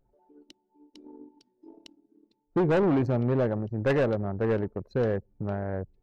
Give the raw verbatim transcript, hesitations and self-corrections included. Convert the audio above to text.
Kõige olulisem, millega me siin tegeleme, on tegelikult see, et me